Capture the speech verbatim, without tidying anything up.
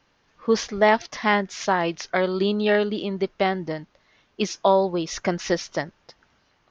whose left-hand sides are linearly independent is always consistent.